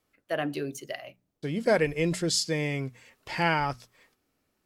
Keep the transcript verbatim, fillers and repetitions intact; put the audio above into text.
that I'm doing today. So you've had an interesting path